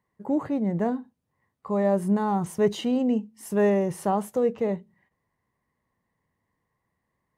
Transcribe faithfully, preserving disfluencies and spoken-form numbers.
kuhinje, da, koja zna sve čini, sve sastojke.